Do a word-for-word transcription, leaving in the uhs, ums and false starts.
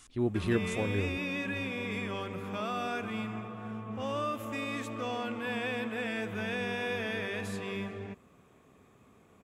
He will be here before noon.